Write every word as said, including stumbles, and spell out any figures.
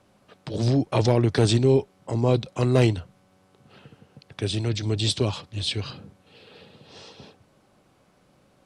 pour vous avoir le casino en mode online. Le casino du mode histoire, bien sûr.